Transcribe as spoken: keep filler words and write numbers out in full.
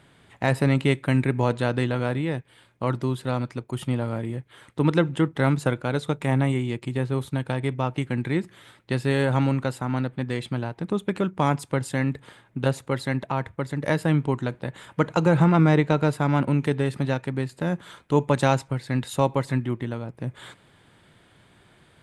ऐसा नहीं कि एक कंट्री बहुत ज़्यादा ही लगा रही है और दूसरा मतलब कुछ नहीं लगा रही है। तो मतलब जो ट्रम्प सरकार है उसका कहना यही है कि जैसे उसने कहा कि बाकी कंट्रीज़, जैसे हम उनका सामान अपने देश में लाते हैं तो उस पर केवल पाँच परसेंट, दस परसेंट, आठ परसेंट ऐसा इंपोर्ट लगता है। बट अगर हम अमेरिका का सामान उनके देश में जाके बेचते हैं तो पचास परसेंट, सौ परसेंट ड्यूटी लगाते हैं।